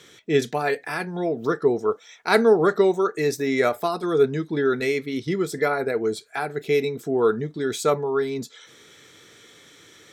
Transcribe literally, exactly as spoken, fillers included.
is by Admiral Rickover. Admiral Rickover is the uh, father of the nuclear navy. He was the guy that was advocating for nuclear submarines.